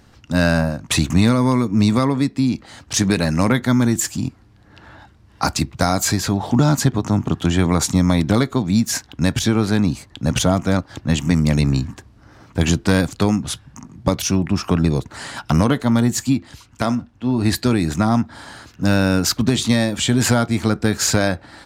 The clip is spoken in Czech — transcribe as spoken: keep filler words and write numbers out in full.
e, přímývalovitý, přibude norek americký a ti ptáci jsou chudáci potom, protože vlastně mají daleko víc nepřirozených nepřátel, než by měli mít. Takže to je v tom patřují tu škodlivost. A norek americký, tam tu historii znám, e, skutečně v šedesátých letech se